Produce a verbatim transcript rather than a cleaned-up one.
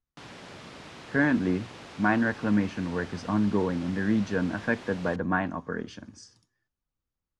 Currently, mine reclamation work is ongoing in the region affected by the mine operations.